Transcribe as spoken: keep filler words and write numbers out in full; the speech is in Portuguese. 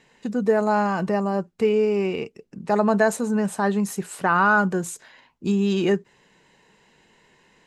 sentido dela, dela ter, dela mandar essas mensagens cifradas e